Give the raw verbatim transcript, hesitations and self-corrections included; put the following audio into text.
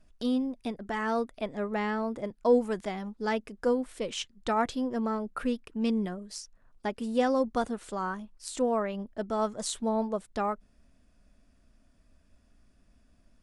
in and about and around and over them like a goldfish darting among creek minnows, like a yellow butterfly soaring above a swarm of dark